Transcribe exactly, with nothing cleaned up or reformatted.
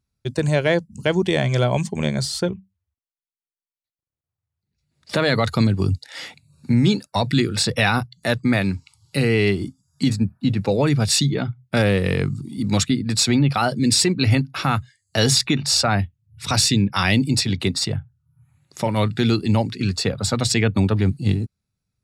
den her re- revurdering eller omformulering af sig selv? Der vil jeg godt komme med et bud. Min oplevelse er, at man øh, i, den, i de borgerlige partier, øh, i måske lidt svingende grad, men simpelthen har adskilt sig fra sin egen intelligensia. For når det lød enormt elitært, og så er der sikkert nogen, der bliver øh,